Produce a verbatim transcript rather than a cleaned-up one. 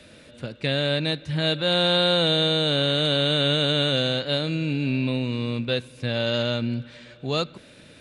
فكانت هباء منبثا.